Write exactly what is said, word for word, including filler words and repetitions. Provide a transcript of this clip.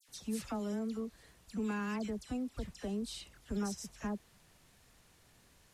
E falando de uma área tão importante para o nosso estado